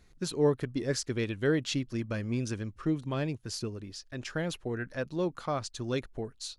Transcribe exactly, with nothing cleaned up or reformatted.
This ore could be excavated very cheaply by means of improved mining facilities and transported at low cost to lake ports.